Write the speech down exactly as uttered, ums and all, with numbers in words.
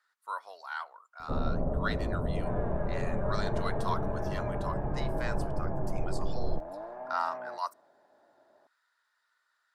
for a whole hour. Uh, great interview, and really enjoyed talking with him. We talked defense, we talked the team as a whole, um, and lots